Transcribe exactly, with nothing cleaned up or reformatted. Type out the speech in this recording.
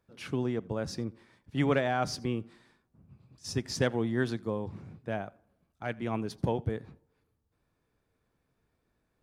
Truly a blessing. If you would have asked me six, several years ago that I'd be on this pulpit,